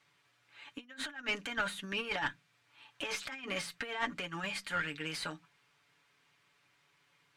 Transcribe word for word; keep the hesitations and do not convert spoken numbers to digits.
Y no solamente nos mira, está en espera de nuestro regreso.